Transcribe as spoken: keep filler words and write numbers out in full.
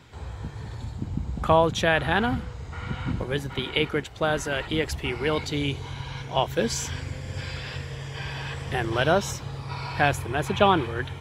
Call Chad Hanna or visit the Acreage Plaza E X P Realty office and let us pass the message onward